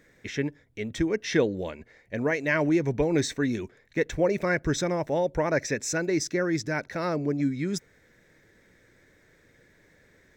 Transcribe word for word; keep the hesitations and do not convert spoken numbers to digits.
into a chill one. And right now we have a bonus for you. Get twenty-five percent off all products at sunday scaries dot com when you use